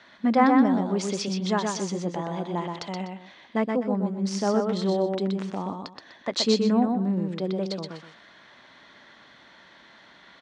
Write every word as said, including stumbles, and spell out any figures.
Madame Mel was sitting just as Isabelle had left her, like a woman so absorbed in thought that she had not moved a little.